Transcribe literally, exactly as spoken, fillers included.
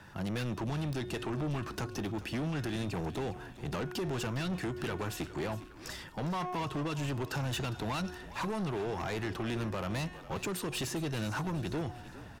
아니면 부모님들께 돌봄을 부탁드리고 비용을 드리는 경우도 넓게 보자면 교육비라고 할 수 있고요. 엄마 아빠가 돌봐주지 못하는 시간 동안 학원으로 아이를 돌리는 바람에 어쩔 수 없이 쓰게 되는 학원비도